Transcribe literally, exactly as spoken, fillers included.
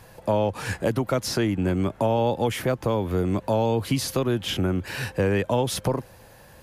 o edukacyjnym, o oświatowym, o historycznym, o sportowym,